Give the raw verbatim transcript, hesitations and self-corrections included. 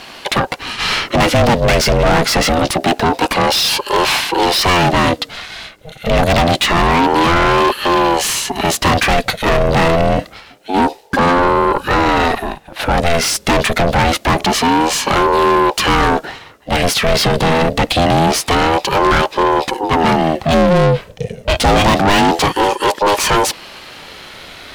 And I think that makes it more accessible to people, because if you say that you're gonna be trying your is is tantric, and then you go uh, for these tantric embrace practices, and you tell the histories of the bikinis that enlightened women. Mm-hmm. To me, that way, it, it makes sense.